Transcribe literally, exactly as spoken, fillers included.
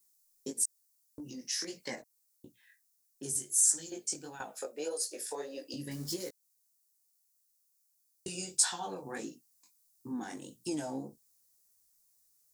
it's you treat that. Is it slated to go out for bills before you even get it? Do you tolerate money? You know,